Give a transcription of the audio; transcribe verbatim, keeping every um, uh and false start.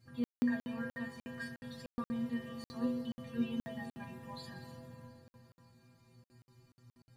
y el calor casi exclusivamente del sol, incluyendo las mariposas.